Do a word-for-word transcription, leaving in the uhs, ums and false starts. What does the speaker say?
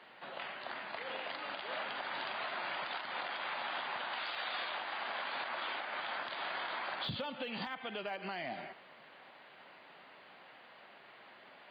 Something happened to that man.